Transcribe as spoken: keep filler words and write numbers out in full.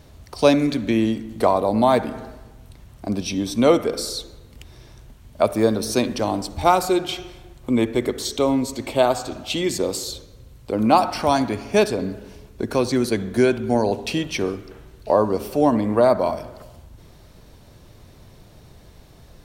claiming to be God Almighty. And the Jews know this. At the end of Saint John's passage, when they pick up stones to cast at Jesus, they're not trying to hit him because he was a good moral teacher or a reforming rabbi.